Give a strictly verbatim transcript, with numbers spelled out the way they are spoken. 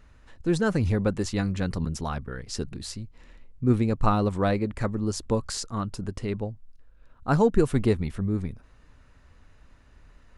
"There's nothing here but this young gentleman's library," said Lucy, moving a pile of ragged, coverless books onto the table. "I hope you'll forgive me for moving them."